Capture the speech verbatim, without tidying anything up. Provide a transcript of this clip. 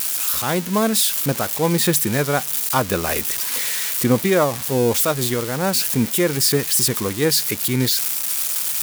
Χάιντμαρς μετακόμισε στην έδρα Adelaide, την οποία ο Στάθης Γιοργανάς την κέρδισε στις εκλογές εκείνης